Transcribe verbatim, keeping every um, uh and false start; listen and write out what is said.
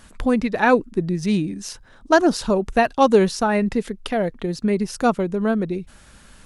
pointed out the disease. Let us hope that other scientific characters may discover the remedy.